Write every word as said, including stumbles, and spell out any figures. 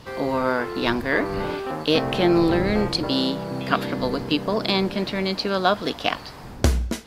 or younger, it can learn to be comfortable with people and can turn into a lovely cat.